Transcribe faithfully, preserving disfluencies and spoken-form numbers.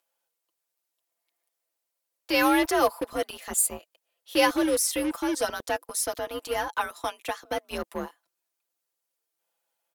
তেওঁৰ এটা অশুভ দিশ আছে, সেয়া হ'ল উচ্ছৃংখল জনতাক উচতনি দিয়া আৰু সন্ত্ৰাসবাদ বিয়পোৱা।